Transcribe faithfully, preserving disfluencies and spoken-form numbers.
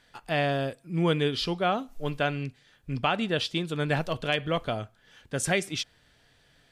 äh, nur eine Sugar und dann ein Buddy da stehen, sondern der hat auch drei Blocker. Das heißt, ich